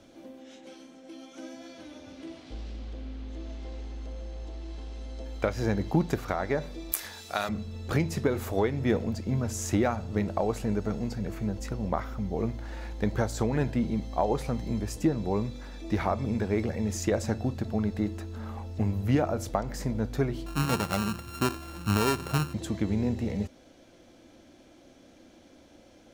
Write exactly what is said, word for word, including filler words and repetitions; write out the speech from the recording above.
Das ist eine gute Frage. Ähm, prinzipiell freuen wir uns immer sehr, wenn Ausländer bei uns eine Finanzierung machen wollen. Denn Personen, die im Ausland investieren wollen, die haben in der Regel eine sehr, sehr gute Bonität. Und wir als Bank sind natürlich immer daran interessiert, neue Kunden zu gewinnen, die eine